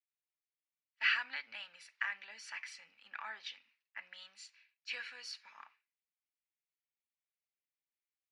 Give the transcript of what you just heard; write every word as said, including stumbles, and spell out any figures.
The hamlet name is Anglo-Saxon in origin and means Teofer's farm.